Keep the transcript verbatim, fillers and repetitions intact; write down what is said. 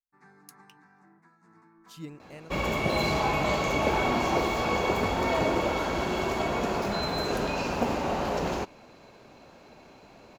Chieng' en